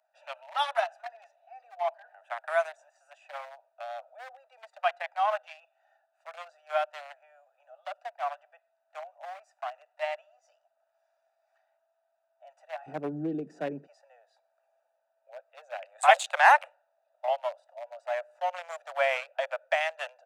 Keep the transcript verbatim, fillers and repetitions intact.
Snowball. My name is Andy Walker. I'm Sean Carruthers. This is a show uh, where we demystify technology for those of you out there who, you know, love technology but don't always find it that easy. And today I have a really exciting piece of news. What is that? You switched to Mac? Almost, almost. I have formally moved away. I've abandoned